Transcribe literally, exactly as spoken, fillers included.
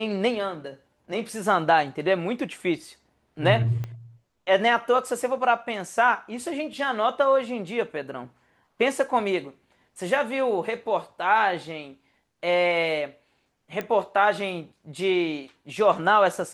nem anda, nem precisa andar, entendeu? É muito difícil, né? Uhum. É nem à toa que se você for para pensar, isso a gente já nota hoje em dia, Pedrão. Pensa comigo, você já viu reportagem, é, reportagem de jornal, essas